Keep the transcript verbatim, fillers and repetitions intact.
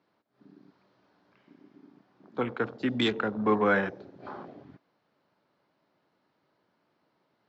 Только в тебе как бывает.